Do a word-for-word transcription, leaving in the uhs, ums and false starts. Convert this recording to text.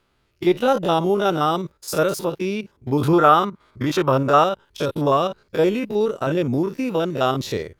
કેટલાક ગામોના નામ સરસ્વતી, બુધુરામ, બિશભંગા, ચતુવા, કૈલીપુર અને મૂર્તિ વન ગામ છે.